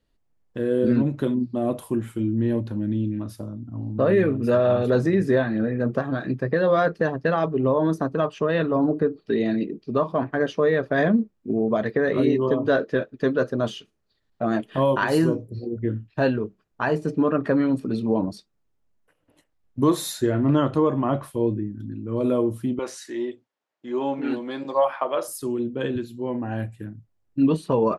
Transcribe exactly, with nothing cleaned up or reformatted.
آه، مم. ممكن أدخل في المية وتمانين مثلا أو طيب ده مية وسبعة وسبعين. لذيذ يعني. ده انت احنا انت كده بقى ت- هتلعب اللي هو مثلا هتلعب شويه اللي هو ممكن ت- يعني تضخم حاجه شويه فاهم، وبعد كده ايه أيوه. تبدا ت... تبدا تنشف. تمام. أه عايز بالظبط هو كده. حلو. عايز تتمرن كام يوم في الاسبوع مثلا؟ بص يعني أنا يعتبر معاك فاضي، يعني اللي هو لو في بس إيه يوم مم. يومين راحة بس والباقي الأسبوع معاك يعني. بص هو